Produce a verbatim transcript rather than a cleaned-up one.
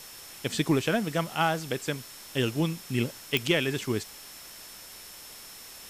הפסיקו לשלם, וגם אז בעצם הארגון הגיע לאיזשהו